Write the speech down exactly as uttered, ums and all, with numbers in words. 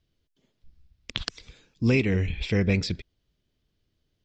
Later, Fairbanks appeared